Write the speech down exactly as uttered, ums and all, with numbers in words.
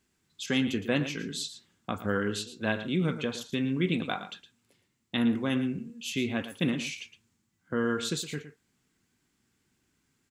strange adventures of hers that you have just been reading about. And when she had finished, her sister